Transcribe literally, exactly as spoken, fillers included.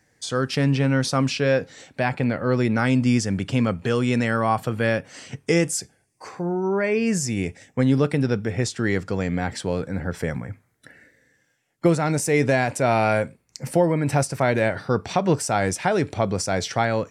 search engine or some shit back in the early nineties and became a billionaire off of it. It's crazy when you look into the history of Ghislaine Maxwell and her family. Goes on to say that uh, four women testified at her publicized, highly publicized trial